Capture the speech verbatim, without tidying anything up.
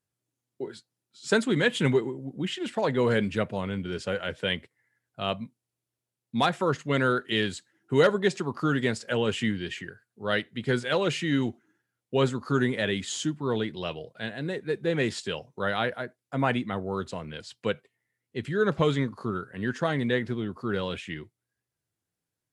since we mentioned it, we, we should just probably go ahead and jump on into this. I, I think um, my first winner is whoever gets to recruit against L S U this year, right? Because L S U was recruiting at a super elite level, and, and they, they may still, right? I, I I might eat my words on this, but if you're an opposing recruiter and you're trying to negatively recruit L S U,